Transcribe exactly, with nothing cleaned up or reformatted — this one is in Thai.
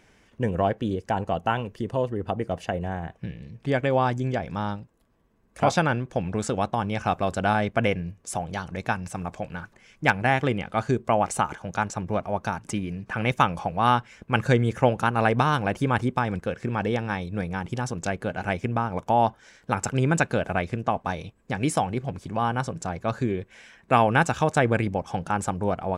หนึ่งร้อยปีการก่อตั้ง People's Republic of China เรียกได้ว่ายิ่งใหญ่มากเพราะฉะนั้นผมรู้สึกว่าตอนนี้ครับเราจะได้ประเด็นสองอย่างด้วยกันสำหรับผมนะอย่างแรกเลยเนี่ยก็คือประวัติศาสตร์ของการสำรวจอวกาศจีนทั้งในฝั่งของว่ามันเคยมีโครงการอะไรบ้างและที่มาที่ไปมันเกิดขึ้นมาได้ยังไงหน่วยงานที่น่าสนใจเกิดอะไรขึ้นบ้างแล้วก็หลังจากนี้มันจะเกิดอะไรขึ้นต่อไปอย่างที่สองที่ผมคิดว่าน่าสนใจก็คือเราน่าจะเข้าใจบริบทของการสำรวจอว